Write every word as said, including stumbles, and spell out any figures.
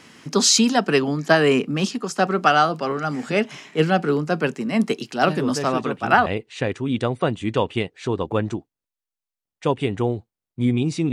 Entonces sí, la pregunta de ¿México está preparado para una mujer? era una pregunta pertinente y claro que no estaba preparado. 晒出一张饭局照片受到关注，照片中女明星